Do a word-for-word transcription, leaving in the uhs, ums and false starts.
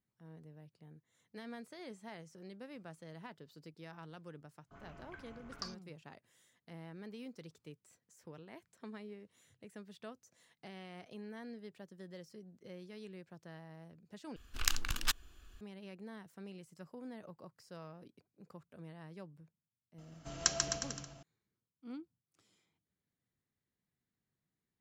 Ja, det är verkligen... När man säger så här, så ni behöver ju bara säga det här typ, så tycker jag alla borde bara fatta att ja, okej, då bestämmer vi att vi gör så här. Eh, men det är ju inte riktigt så lätt, har man ju liksom förstått. Eh, innan vi pratar vidare så eh, jag gillar ju att prata personligt. Om era egna familjesituationer och också kort om era jobb. Eh, mm.